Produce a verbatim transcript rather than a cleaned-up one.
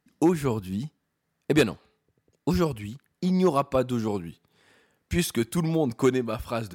Aujourd'hui, eh bien non. Aujourd'hui, il n'y aura pas d'aujourd'hui. Puisque tout le monde connaît ma phrase de